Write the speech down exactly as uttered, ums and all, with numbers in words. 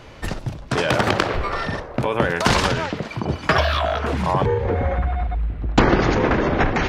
Yeah. Both right here. Both right here. Uh-huh.